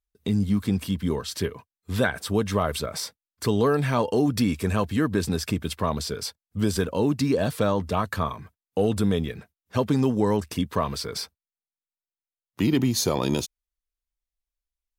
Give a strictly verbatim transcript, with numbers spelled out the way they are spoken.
and you can keep yours too. That's what drives us. To learn how O D can help your business keep its promises, visit O D F L dot com. Old Dominion, helping the world keep promises. B two B selling is